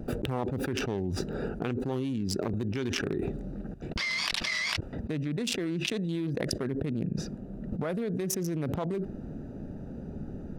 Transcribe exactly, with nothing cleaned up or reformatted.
top officials and employees of the judiciary. The judiciary should use expert opinions. Whether this is in the public